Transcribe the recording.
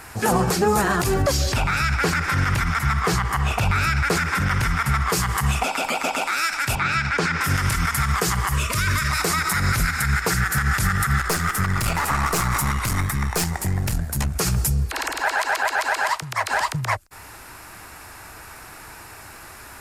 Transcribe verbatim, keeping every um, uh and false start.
Rolling around.